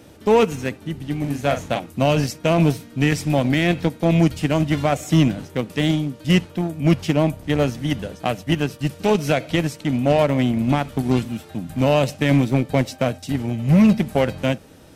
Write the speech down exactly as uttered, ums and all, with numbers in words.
todas as equipes de imunização. Nós estamos, nesse momento, com mutirão de vacinas, que eu tenho dito mutirão pelas vidas, as vidas de todos aqueles que moram em Mato Grosso do Sul. Nós temos um quantitativo muito importante